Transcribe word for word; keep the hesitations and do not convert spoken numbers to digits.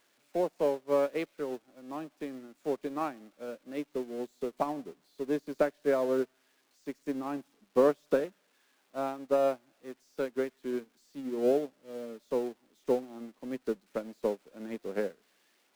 fourth of uh, April nineteen forty-nine, uh, NATO was uh, founded. So this is actually our sixty-ninth birthday, and uh, it's uh, great to see you all uh, so strong and committed friends of NATO here.